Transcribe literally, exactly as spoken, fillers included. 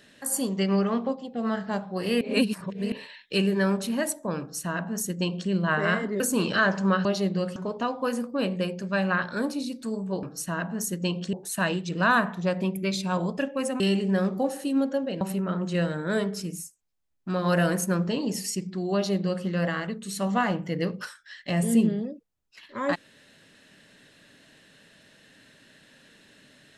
Assim, demorou um pouquinho para marcar com ele, ele não te responde, sabe? Você tem que ir lá, tipo Sério? assim, ah, tu marcou, agendou aqui com tal coisa com ele, daí tu vai lá antes de tu, vo- sabe? Você tem que sair de lá, tu já tem que deixar outra coisa, ele não confirma também, confirmar um dia antes, uma hora antes, não tem isso. Se tu agendou aquele horário, tu só vai, entendeu? É assim. Uhum. Ai,